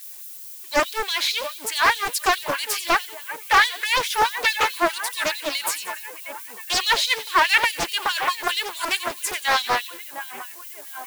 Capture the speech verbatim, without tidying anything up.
গত মাসে যা রোজগার করেছিলাম তার প্রায় সব টাকা খরচ করে ফেলেছি। এ মাসের ভাড়াটা দিতে পারবো বলে মনে হচ্ছে না আমার।